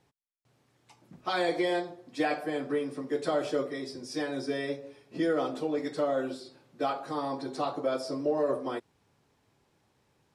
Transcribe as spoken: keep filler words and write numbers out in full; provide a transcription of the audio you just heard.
Hi again, Jack Van Breen from Guitar Showcase in San Jose, here on Totally Guitars dot com to talk about some more of my